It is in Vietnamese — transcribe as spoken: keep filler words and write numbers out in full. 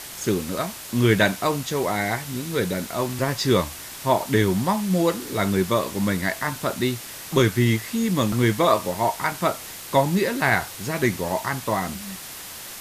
sử nữa. Người đàn ông châu Á, những người đàn ông ra trường, họ đều mong muốn là người vợ của mình hãy an phận đi. Bởi vì khi mà người vợ của họ an phận, có nghĩa là gia đình của họ an toàn.